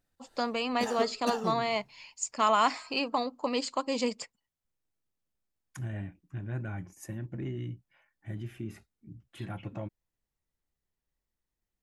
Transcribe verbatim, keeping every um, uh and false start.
também, mas eu acho que elas vão é, escalar e vão comer de qualquer jeito. É, é verdade. Sempre é difícil tirar totalmente.